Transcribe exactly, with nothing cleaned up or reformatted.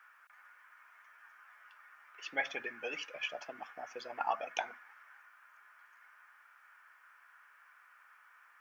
Ich möchte dem Berichterstatter nochmal für seine Arbeit danken.